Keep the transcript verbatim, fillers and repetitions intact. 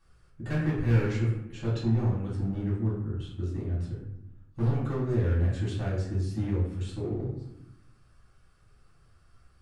The country parish of Châtillon was in need of workers, was the answer. Let him go there and exercise his zeal for souls.